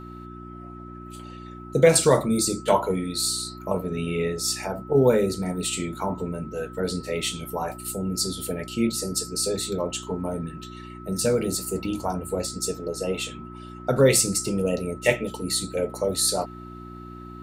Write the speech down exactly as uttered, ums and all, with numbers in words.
The best rock music docus over the years have always managed to complement the presentation of live performances with an acute sense of the sociological moment, and so it is of the decline of Western civilization, a bracing, stimulating and technically superb close-up